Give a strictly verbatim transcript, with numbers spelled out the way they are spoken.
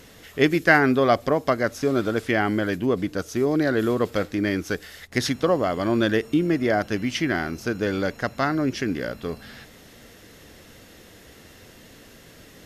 evitando la propagazione delle fiamme alle due abitazioni e alle loro pertinenze, che si trovavano nelle immediate vicinanze del capanno incendiato.